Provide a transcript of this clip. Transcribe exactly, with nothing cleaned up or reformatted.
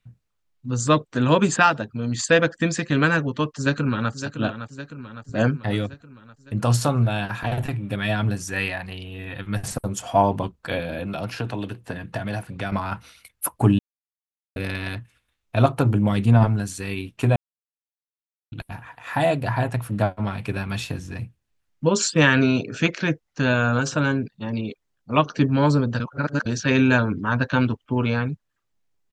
بالظبط، اللي هو بيساعدك، م- مش سايبك تمسك المنهج وتقعد تذاكر مع نفسك، لا. فاهم. ايوه. انت اصلا حياتك الجامعيه عامله ازاي يعني؟ مثلا صحابك، آه، الانشطه اللي بت- بتعملها في الجامعه، في الكليه، آه، علاقتك بالمعيدين عامله ازاي كده؟ حاجه حياتك في الجامعه كده ماشيه ازاي؟ بص يعني فكرة آه، مثلا يعني علاقتي بمعظم الدكاترة كويسة إلا ما عدا كام دكتور يعني.